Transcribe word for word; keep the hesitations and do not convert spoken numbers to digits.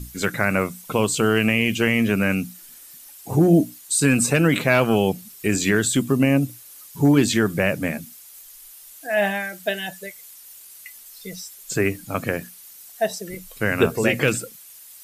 These are kind of closer in age range. And then who, since Henry Cavill is your Superman, who is your Batman? Uh, Ben Affleck. Just See, okay. Has to be. Fair enough. Because